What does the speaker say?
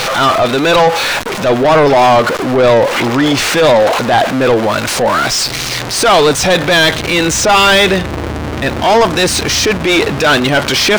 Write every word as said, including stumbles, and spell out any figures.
out of the middle, the waterlog will refill that middle one for us. So let's head back inside, and all of this should be done. You have to shift